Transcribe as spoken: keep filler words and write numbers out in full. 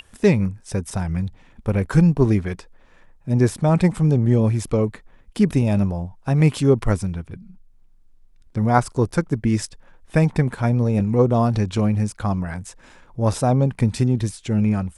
thing," said Simon, but I couldn't believe it. And dismounting from the mule, he spoke, "Keep the animal. I make you a present of it." The rascal took the beast, thanked him kindly, and rode on to join his comrades, while Simon continued his journey on foot.